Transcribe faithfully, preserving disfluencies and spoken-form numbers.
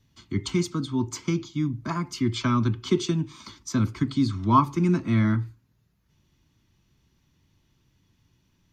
Your taste buds will take you back to your childhood kitchen, scent of cookies wafting in the air.